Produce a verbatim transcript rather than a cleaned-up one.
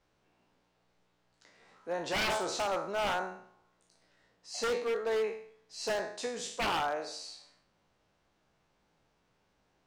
Then Joshua, son of Nun, secretly sent two spies